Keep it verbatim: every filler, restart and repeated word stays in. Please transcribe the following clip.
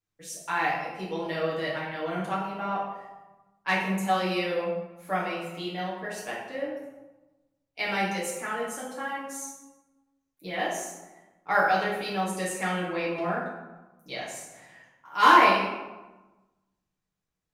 I people know that I know what I'm talking about. I can tell you from a female perspective. Am I discounted sometimes? Yes. Are other females discounted way more? Yes. I